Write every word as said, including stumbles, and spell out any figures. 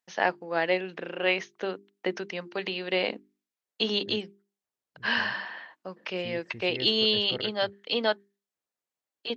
a jugar el resto de tu tiempo libre y, Es, y ujú. okey, Sí, sí, okey. sí, es co es Y y no correcto. y no y